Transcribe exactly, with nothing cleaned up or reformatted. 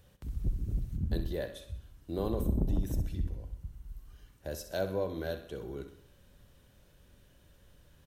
And yet, none of these people has ever met their old